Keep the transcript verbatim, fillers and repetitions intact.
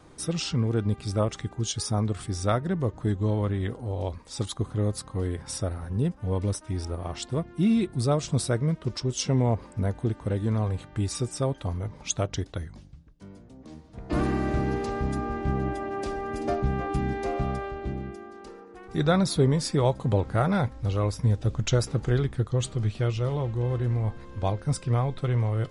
Sršen, urednik izdavačke kuće Sandorf iz Zagreba, koji govori o srpsko-hrvatskoj saradnji u oblasti izdavaštva. I u završnom segmentu čućemo nekoliko regionalnih pisaca o tome šta čitaju. I danas u emisiji Oko Balkana, nažalost nije tako česta prilika kao što bih ja želao, govorimo o balkanskim autorima,